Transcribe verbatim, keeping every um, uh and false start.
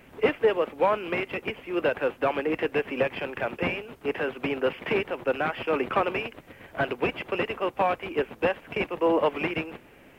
If there was one major issue that has dominated this election campaign, it has been the state of the national economy and which political party is best capable of leading